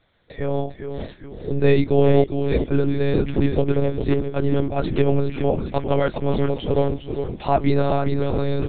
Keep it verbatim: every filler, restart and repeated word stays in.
태워. 근데 이거에 관련된 조리법이라든지 아니면 맛있게 먹는 조합, 아까 말씀하신 것처럼 밥이나 아니면은